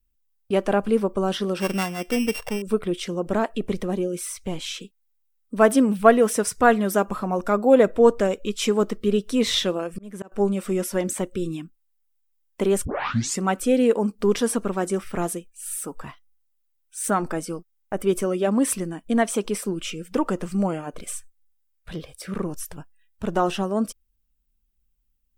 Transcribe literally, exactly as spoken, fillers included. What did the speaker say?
Я торопливо положила журнал на тумбочку, выключила бра и притворилась спящей. Вадим ввалился в спальню запахом алкоголя, пота и чего-то перекисшего, вмиг заполнив ее своим сопением. Треск материи он тут же сопроводил фразой «сука». «Сам козел», — ответила я мысленно и на всякий случай, вдруг это в мой адрес. «Блядь, уродство», — продолжал он.